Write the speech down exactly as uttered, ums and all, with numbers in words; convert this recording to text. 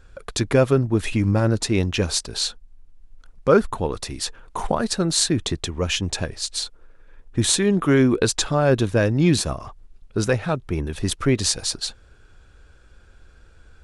to govern with humanity and justice. Both qualities quite unsuited to Russian tastes, who soon grew as tired of their new Tsar as they had been of his predecessors.